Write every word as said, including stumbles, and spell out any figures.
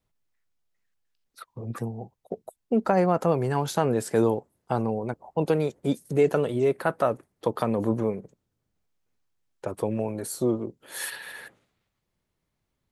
そうでも、こ今回は多分見直したんですけど、あの、なんか本当にいデータの入れ方とかの部分だと思うんです。